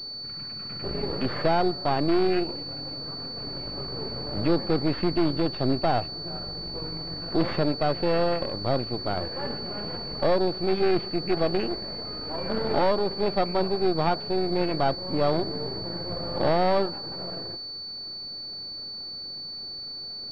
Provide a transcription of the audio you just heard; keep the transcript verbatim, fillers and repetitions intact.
इस साल पानी जो कैपेसिटी, जो क्षमता, उस क्षमता से भर चुका है और उसमें ये स्थिति बनी और उसमें संबंधित विभाग से भी मैंने बात किया हूँ और